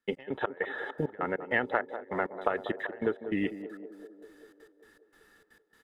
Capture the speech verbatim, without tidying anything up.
the anti, on an anti-Second Amendment side to kind of see